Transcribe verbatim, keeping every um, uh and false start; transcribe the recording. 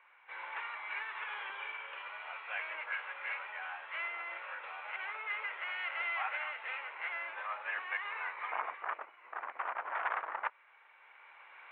They're fixing that.